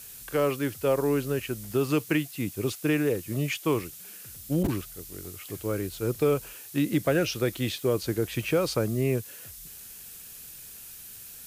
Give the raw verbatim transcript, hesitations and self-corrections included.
каждый второй, значит, да запретить, расстрелять, уничтожить. Ужас какой-то, что творится. Это... И, и понятно, что такие ситуации, как сейчас, они...